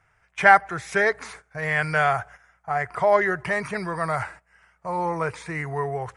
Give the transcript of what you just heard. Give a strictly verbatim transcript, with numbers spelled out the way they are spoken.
chapter six, and uh, I call your attention. We're going to, oh, let's see where we'll